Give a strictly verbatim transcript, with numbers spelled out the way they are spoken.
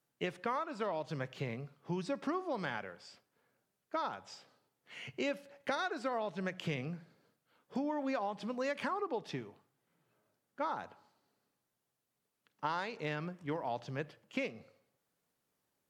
If God is our ultimate king, whose approval matters? God's. If God is our ultimate king, who are we ultimately accountable to? God. I am your ultimate king.